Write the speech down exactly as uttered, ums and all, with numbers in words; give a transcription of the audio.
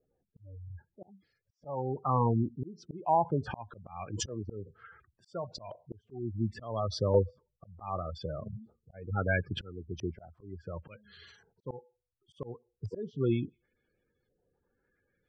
Yeah. So um, we, we often talk about, in terms of self-talk, the stories we tell ourselves about ourselves, right? How that determines what you attract for yourself. But so, so essentially,